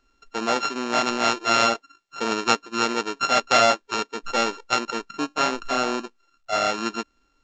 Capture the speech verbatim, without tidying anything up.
promotion running right now. So when you get to the end of the checkout, if it says enter coupon code, uh, you just